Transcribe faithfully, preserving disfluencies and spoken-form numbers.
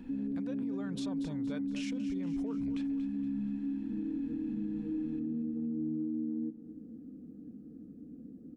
And then he learned something that should be important.